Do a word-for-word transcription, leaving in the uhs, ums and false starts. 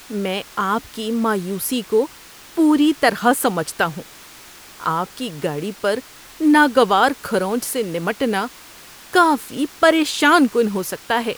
میں آپ کی مایوسی کو پوری طرح سمجھتا ہوں۔ آپ کی گاڑی پر ناگوار کھرونچ سے نمٹنا کافی پریشان کن ہو سکتا ہے۔